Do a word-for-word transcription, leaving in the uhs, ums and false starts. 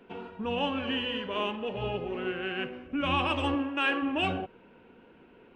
non liba amore, la donna è morta.